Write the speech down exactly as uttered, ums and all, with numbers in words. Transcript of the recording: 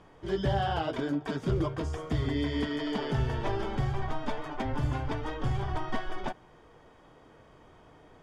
للعب انت ثم قصتي